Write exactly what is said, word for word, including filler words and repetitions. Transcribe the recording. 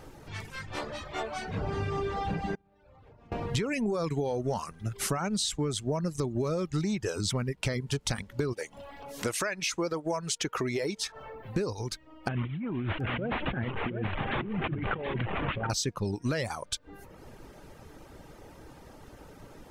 During World War One, France was one of the world leaders when it came to tank building. The French were the ones to create, build, and use the first tank with soon to be called classical layout.